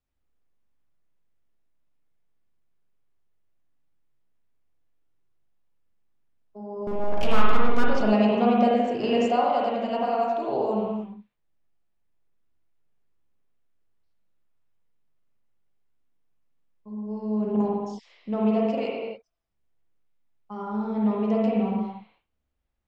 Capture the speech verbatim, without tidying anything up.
O en la normal, o sea, la misma mitad del el Estado y la otra mitad la pagabas tú o no. O no. No, mira que. Ah, no, mira que no.